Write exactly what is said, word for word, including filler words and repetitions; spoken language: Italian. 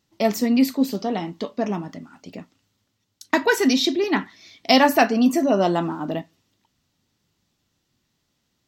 e al suo indiscusso talento per la matematica. A questa disciplina era stata iniziata dalla madre,